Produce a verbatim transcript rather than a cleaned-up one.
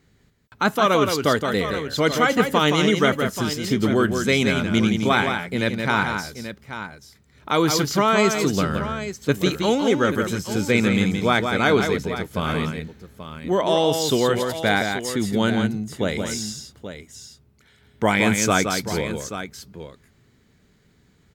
I thought I, thought I would start, start there. there. So I tried, so I tried to find any references to, to the word Zena, meaning black, in Ebkaz. I was surprised to learn that the only references to Zena meaning black that I was able to find were all sourced back to one place, Brian Sykes' book.